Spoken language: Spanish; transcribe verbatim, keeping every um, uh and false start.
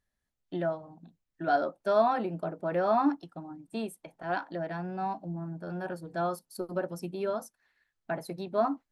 lo, lo adoptó, lo incorporó y, como decís, está logrando un montón de resultados súper positivos para su equipo.